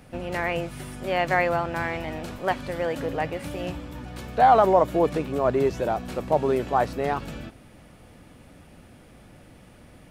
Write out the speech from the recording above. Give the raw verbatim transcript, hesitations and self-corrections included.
You know, he's yeah, very well known and left a really good legacy. Dale had a lot of forward-thinking ideas that are, that are probably in place now.